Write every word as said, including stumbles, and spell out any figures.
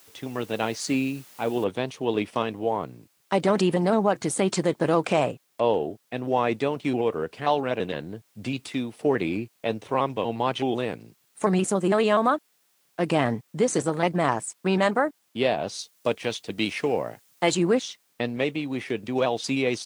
tumor that I see, I will eventually find one. I don't even know what to say to that, but okay. Oh, and why don't you order calretinin, D two forty, and thrombomodulin? For mesothelioma? Again, this is a leg mass, remember? Yes, but just to be sure. As you wish. And maybe we should do L C A